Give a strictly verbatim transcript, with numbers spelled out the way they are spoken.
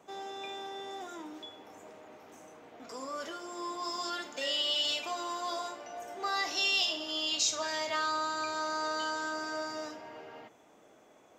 गुरुर्देवो महेश्वरा।